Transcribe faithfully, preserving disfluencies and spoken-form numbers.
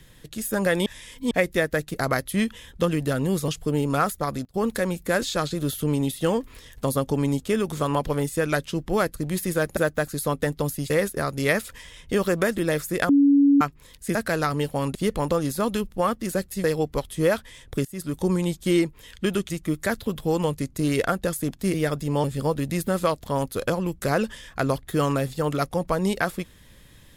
Kisangani a été attaqué, abattu dans le dernier aux Anges premier mars par des drones kamikazes chargés de sous-munitions. Dans un communiqué, le gouvernement provincial de la Tchopo attribue ces attaques se sont intensifiées R D F et aux rebelles de l'A F C. C'est ça qu'à l'armée rwandaise pendant les heures de pointe des activités aéroportuaires, précise le communiqué. Le document que quatre drones ont été interceptés hier dimanche environ de dix-neuf heures trente heure locale, alors qu'un avion de la compagnie africaine